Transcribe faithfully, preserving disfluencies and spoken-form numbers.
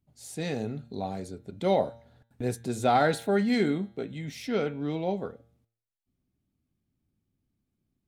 Sin lies at the door. This desires for you, but you should rule over it.